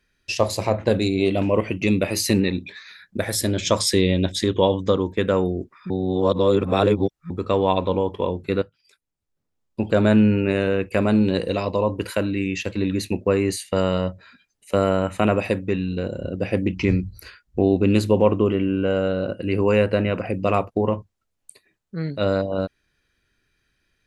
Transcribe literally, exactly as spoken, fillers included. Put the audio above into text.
الشخص حتى بي لما اروح الجيم بحس ان ال... بحس ان الشخص نفسيته افضل وكده و... وضاير عليه وبيقوي عضلاته او كده. وكمان آه، كمان العضلات بتخلي شكل الجسم كويس. ف... ف... فانا بحب ال... بحب الجيم. وبالنسبة برضو لل... لهواية تانية بحب ألعب كورة. امم.